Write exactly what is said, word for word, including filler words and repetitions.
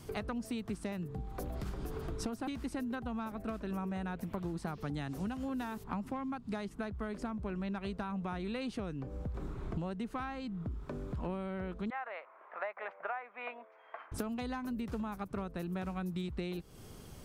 etong Citizen. So sa Citizen na to mga ka-throttle, mamaya natin pag-uusapan yan. Unang-una, ang format guys, like for example, may nakita kang violation, modified, or kunyari, reckless driving. So ang kailangan dito mga ka-throttle, meron kang detail